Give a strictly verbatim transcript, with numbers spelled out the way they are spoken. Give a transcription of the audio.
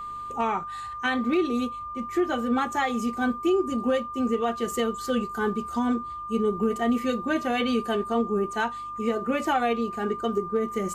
are. And really, the truth of the matter is, you can think the great things about yourself so you can become, you know, great. And if you're great already, you can become greater. If you're greater already, you can become the greatest.